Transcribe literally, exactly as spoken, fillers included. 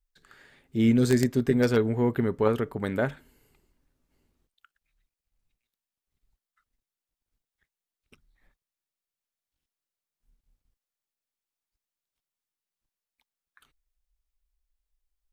Y no sé si tú tengas algún juego que me puedas recomendar.